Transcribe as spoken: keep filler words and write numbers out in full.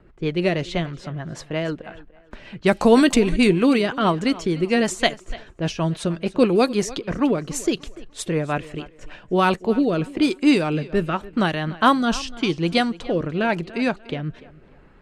tidigare känd som hennes föräldrar. Jag kommer till hyllor jag aldrig tidigare sett, där sånt som ekologisk rågsikt strövar fritt och alkoholfri öl bevattnar en annars tydligen torrlagd öken.